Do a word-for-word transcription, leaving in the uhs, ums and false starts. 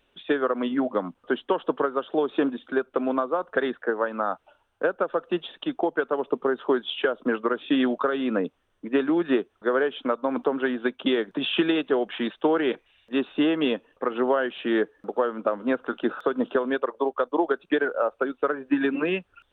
севером и югом. То есть то, что произошло семьдесят лет тому назад, Корейская война, это фактически копия того, что происходит сейчас между Россией и Украиной, где люди, говорящие на одном и том же языке, тысячелетия общей истории, где семьи, проживающие буквально там в нескольких сотнях километрах друг от друга, теперь остаются разделены